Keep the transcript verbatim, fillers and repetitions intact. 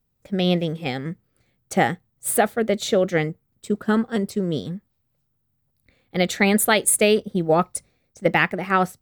commanding him to suffer the children to come unto me. In a trance-like state, he walked to the back of the house,